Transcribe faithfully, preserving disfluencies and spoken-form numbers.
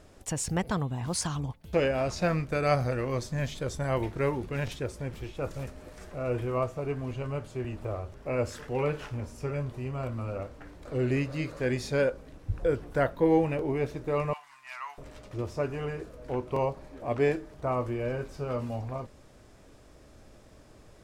Smetanového sálu. Já jsem teda hrozně šťastný a opravdu úplně šťastný, přešťastný, že vás tady můžeme přivítat. Společně s celým týmem lidí, kteří se takovou neuvěřitelnou měrou zasadili o to, aby ta věc mohla